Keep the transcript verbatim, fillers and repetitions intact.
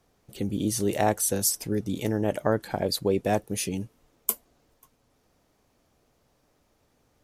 can be easily accessed through the Internet Archive's Wayback Machine.